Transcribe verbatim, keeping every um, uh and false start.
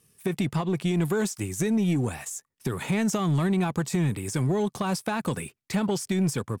fifty public universities in the U S Through hands-on learning opportunities and world-class faculty, Temple students are prepared